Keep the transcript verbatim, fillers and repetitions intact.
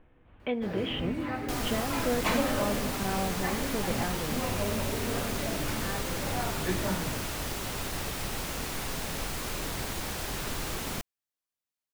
In addition, gem birthing causes now a home for the elderly.